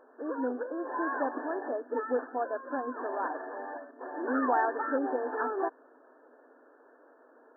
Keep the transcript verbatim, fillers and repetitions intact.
Evening is the places to wait for the prince to arrive. Meanwhile, the pages are